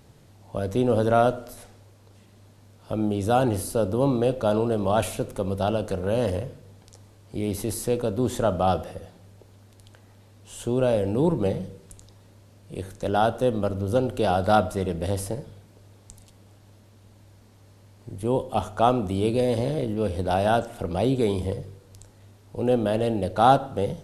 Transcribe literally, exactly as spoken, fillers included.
ख़वातीन व हज़रात, हम मीज़ान हिस्सा दुम में कानून माशरत का मुताला कर रहे हैं। ये इस हिस्से का दूसरा बाब है। सूरह नूर में इख्तिलात मर्द-ज़न के आदाब ज़ेर बहस हैं। जो अहकाम दिए गए हैं, जो हिदायत फरमाई गई हैं, उन्हें मैंने निकात में